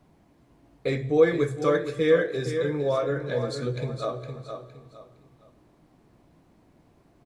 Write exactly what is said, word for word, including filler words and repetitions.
A boy with dark hair is in water and is looking up.